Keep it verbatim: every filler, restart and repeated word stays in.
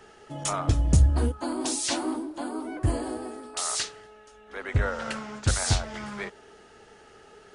Uh. Uh. Baby girl, tell me how you feel.